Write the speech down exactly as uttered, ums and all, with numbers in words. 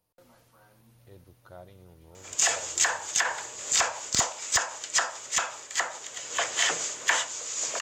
Educar em um novo